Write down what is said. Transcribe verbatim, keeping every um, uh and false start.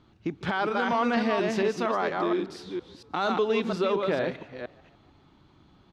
He patted him on the head and said, it's all right, dudes. Unbelief is okay.